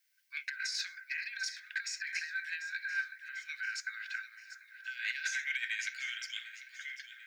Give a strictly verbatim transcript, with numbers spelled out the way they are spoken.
Und ganz zum Ende des Podcasts erklären wir, äh, warum wir das gemacht haben. Ja, das ist eine gute Idee, so können wir das machen.